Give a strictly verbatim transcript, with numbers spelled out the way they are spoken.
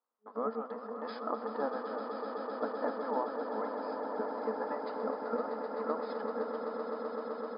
Virtual definition of intelligence, but everyone agrees that the ability of learning belongs to it.